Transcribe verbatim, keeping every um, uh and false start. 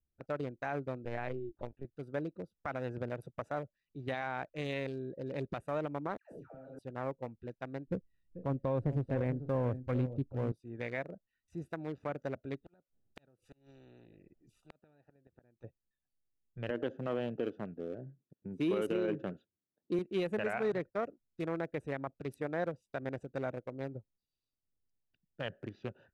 oriental donde hay conflictos bélicos para desvelar su pasado. Y ya el, el, el pasado de la mamá está relacionado completamente con todos esos eventos políticos y de guerra. Sí está muy fuerte la película, pero sí, sí no te va a dejar indiferente. Mira que es una vez interesante, ¿eh? Sí, Puede sí. El chance. Y, y ese ¿Será? mismo director tiene una que se llama Prisioneros, también esa te la recomiendo. Eh, prisión.